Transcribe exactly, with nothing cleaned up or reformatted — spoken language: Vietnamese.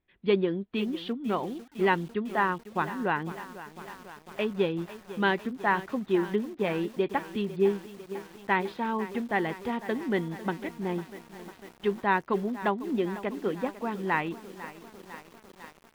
và những tiếng súng nổ làm chúng ta hoảng loạn. Ấy vậy mà chúng ta không chịu đứng dậy để tắt tivi. Tại sao chúng ta lại tra tấn mình bằng cách này? Chúng ta không muốn đóng những cánh cửa giác quan lại.